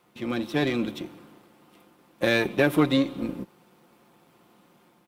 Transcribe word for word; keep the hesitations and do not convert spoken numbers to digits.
humanitarian duty. Uh, therefore, the